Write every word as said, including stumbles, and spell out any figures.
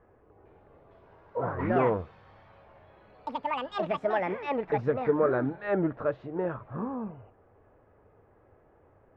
Oh non. Exactement la même, exactement la même ultra chimère. Exactement la même ultra chimère. Oh.